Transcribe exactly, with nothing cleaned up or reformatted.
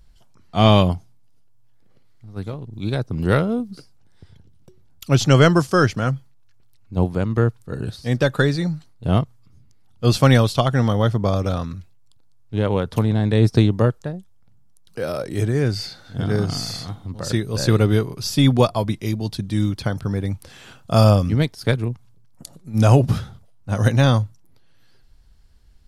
Oh. I was like, oh, you got some drugs? It's November first, man. November first. Ain't that crazy? Yeah. It was funny. I was talking to my wife about... um. You got, what, twenty-nine days till your birthday? Yeah, it is. It uh, is. We'll see, we'll see what I'll be see what I'll be able to do, time permitting. Um, you make the schedule. Nope, not right now.